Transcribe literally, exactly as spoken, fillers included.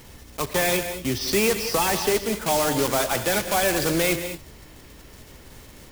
Okay? You see its size, shape, and color. You have identified it as a Mayflower.